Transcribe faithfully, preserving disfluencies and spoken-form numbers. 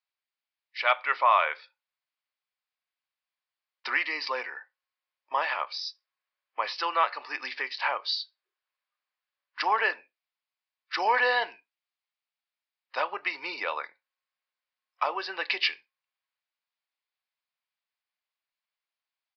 Chapter five. Three days later. My house. My still not completely fixed house. Jordan! Jordan! That would be me yelling. I was in the kitchen.